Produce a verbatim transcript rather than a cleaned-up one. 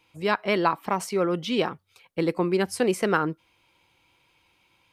Via è la frasiologia e le combinazioni semantiche